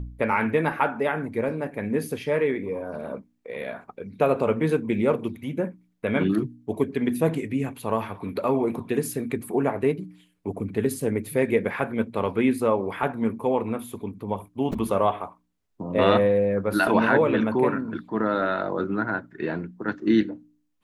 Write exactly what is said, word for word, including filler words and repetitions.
كان عندنا حد يعني جيراننا كان لسه شاري آه، آه، بتاع ده ترابيزه بلياردو جديده. تمام. مم. وكنت متفاجئ بيها بصراحه، كنت اول كنت لسه يمكن في اولى اعدادي، وكنت لسه متفاجئ بحجم الترابيزه وحجم الكور نفسه، كنت مخضوض بصراحه. اه، آه بس لا، ان هو وحجم لما الكورة كان الكورة وزنها يعني الكورة تقيلة.